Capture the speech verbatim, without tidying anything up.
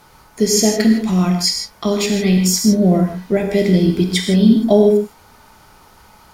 The second part alternates more rapidly between all